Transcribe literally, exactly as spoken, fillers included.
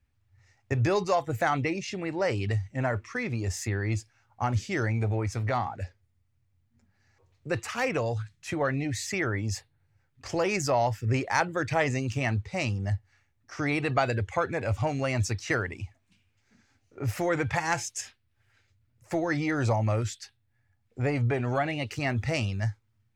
It builds off the foundation we laid in our previous series on hearing the voice of God. The title to our new series plays off the advertising campaign created by the Department of Homeland Security. For the past four years almost, they've been running a campaign